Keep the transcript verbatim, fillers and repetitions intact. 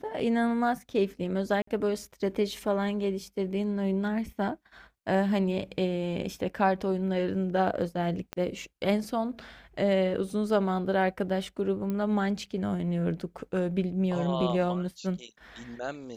da inanılmaz keyifliyim. Özellikle böyle strateji falan geliştirdiğin oyunlarsa e, hani e, işte kart oyunlarında özellikle şu- en son e, uzun zamandır arkadaş grubumla Munchkin oynuyorduk. E, bilmiyorum Aa biliyor musun? Munchkin bilmem mi?